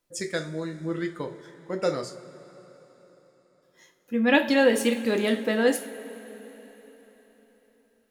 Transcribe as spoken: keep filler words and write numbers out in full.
Mexican muy, muy rico. Cuéntanos. Primero quiero decir que Oriol Pedo es